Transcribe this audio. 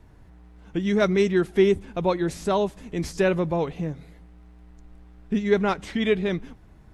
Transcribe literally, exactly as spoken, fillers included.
That you have made your faith about yourself instead of about him. That you have not treated him